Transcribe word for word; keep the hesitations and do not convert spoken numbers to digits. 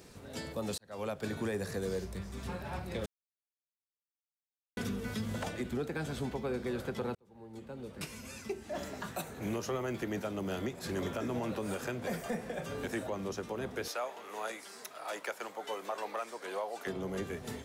Cuando se acabó la película y dejé de verte. ¿Y tú no te cansas un poco de que yo esté todo el rato como imitándote? No solamente imitándome a mí, sino imitando a un montón de gente. Es decir, cuando se pone pesado, no hay, hay que hacer un poco el Marlon Brando que yo hago, que él no me dice...